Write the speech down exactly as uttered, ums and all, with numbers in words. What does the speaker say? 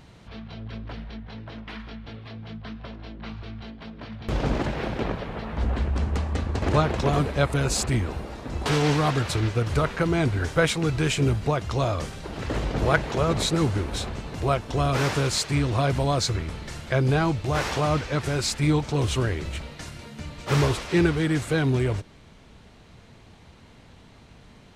Black Cloud F S Steel. Phil Robertson, the Duck Commander, special edition of Black Cloud. Black Cloud Snow Goose. Black Cloud F S Steel High Velocity. And now Black Cloud F S Steel Close Range. The most innovative family of